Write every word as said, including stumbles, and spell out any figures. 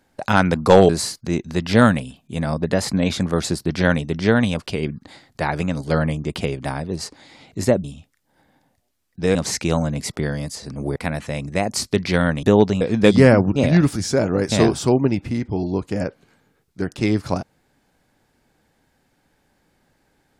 on the goals, the, the journey, you know, the destination versus the journey. The journey of cave diving and learning to cave dive is, is that me. The of skill and experience and weird kind of thing. That's the journey. Building. The, yeah, yeah, beautifully said, right? Yeah. So, so many people look at their cave class